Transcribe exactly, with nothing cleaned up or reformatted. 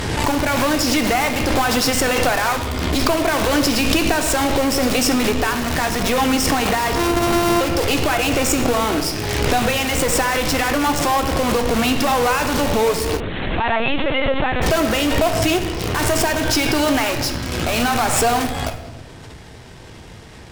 comprovante de débito com a Justiça Eleitoral e comprovante de quitação com o serviço militar no caso de homens com idade de oito e quarenta e cinco anos. Também é necessário tirar uma foto com o documento ao lado do rosto. Para isso é necessário também, por fim, acessar o título N E T. É inovação,